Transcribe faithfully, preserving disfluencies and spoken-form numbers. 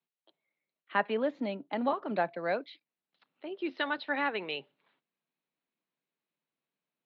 Happy listening, and welcome, Doctor Roach. Thank you so much for having me.